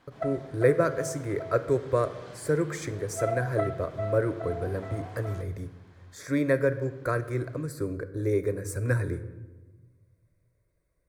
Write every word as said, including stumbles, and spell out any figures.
ꯃꯍꯥꯛꯄꯨ ꯂꯩꯕꯥꯛ ꯑꯁꯤꯒꯤ ꯑꯇꯣꯞꯄ ꯁꯔꯨꯛꯁꯤꯡꯒ ꯁꯝꯅꯍꯜꯂꯤꯕ ꯃꯔꯨꯑꯣꯏꯕ ꯂꯝꯕꯤ ꯑꯅꯤ ꯂꯩꯔꯤ꯫ ꯁ꯭ꯔꯤꯅꯒꯔꯕꯨ ꯀꯥꯔꯒꯤꯜ ꯑꯃꯁꯨꯡ ꯂꯦꯍꯒꯅ ꯁꯝꯅꯍꯜꯂꯤ꯫